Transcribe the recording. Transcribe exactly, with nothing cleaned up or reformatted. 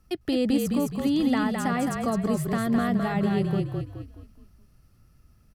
पेरिसको pre Lachaise कब्रिस्तानमा गाडिएको